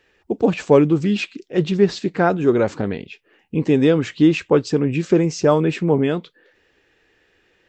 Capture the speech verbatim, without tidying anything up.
O portfólio do V I S C é diversificado geograficamente. Entendemos que este pode ser um diferencial neste momento